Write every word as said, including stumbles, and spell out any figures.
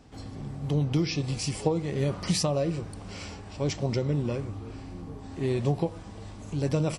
dont deux chez Dixie Frog et plus un live. C'est vrai que je compte jamais le live. Et donc, la dernière fois